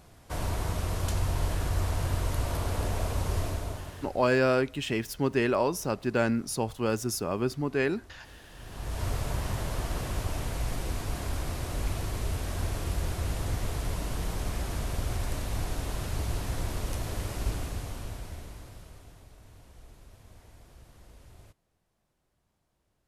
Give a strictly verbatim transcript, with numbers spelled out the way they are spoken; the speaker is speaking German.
Euer Geschäftsmodell aus? Habt ihr da ein Software-as-a-Service-Modell?